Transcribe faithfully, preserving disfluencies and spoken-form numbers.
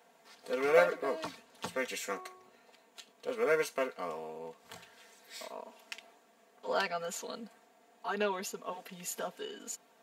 Does whatever. Oh, Sprite just shrunk. Does whatever Sprite. Oh. Oh. Lag on this one. I know where some O P stuff is.